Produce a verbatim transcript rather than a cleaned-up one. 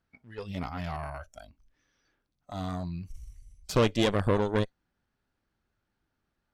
really an I R R thing. Um, so, like, do you have a hurdle rate?